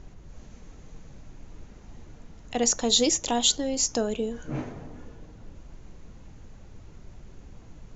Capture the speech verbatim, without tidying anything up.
расскажи страшную историю